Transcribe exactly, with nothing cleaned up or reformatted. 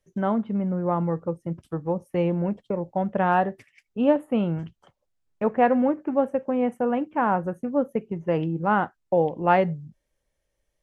não diminui o amor que eu sinto por você, muito pelo contrário. E assim, eu quero muito que você conheça lá em casa. Se você quiser ir lá, ó, lá é